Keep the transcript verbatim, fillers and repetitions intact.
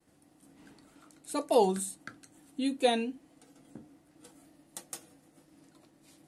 Suppose you can